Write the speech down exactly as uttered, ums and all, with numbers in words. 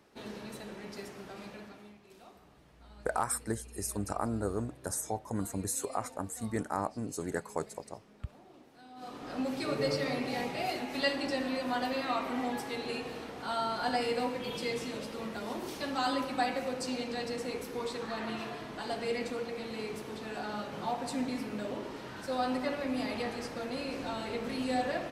Beachtlich ist unter anderem das Vorkommen von bis zu acht Amphibienarten sowie der Kreuzotter. ముఖ్య ఉద్దేశం ఏంటి అంటే పిల్లలకి జనరల్గా మనమే ఆర్ఫన్ హోమ్స్కి వెళ్ళి అలా ఏదో ఒకటి ఇచ్చేసి వస్తూ ఉంటాము. కానీ వాళ్ళకి బయటకు వచ్చి ఎంజాయ్ చేసే ఎక్స్పోజర్ కానీ అలా వేరే చోట్లకి వెళ్ళే ఎక్స్పోజర్ ఆపర్చునిటీస్ ఉండవు. సో అందుకని మేము ఈ ఐడియా తీసుకొని ఎవ్రీ ఇయర్